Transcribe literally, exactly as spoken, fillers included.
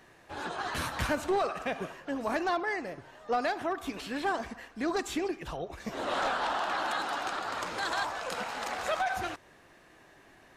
看错了，我还纳闷呢。老两口挺时尚，留个情侣头。